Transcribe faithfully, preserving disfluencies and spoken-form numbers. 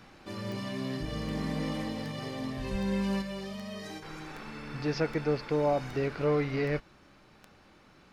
जैसा कि दोस्तों आप देख रहे हो, ये है